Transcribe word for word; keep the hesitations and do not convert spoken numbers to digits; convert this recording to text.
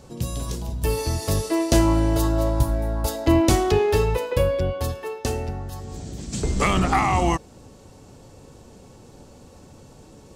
An hour.